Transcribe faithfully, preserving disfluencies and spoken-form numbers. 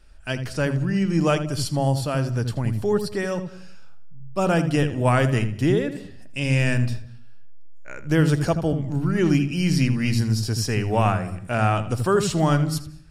Because I, I really like the small size of the twenty-four scale, but I get why they did, and there's a couple really easy reasons to say why. Uh, the first one's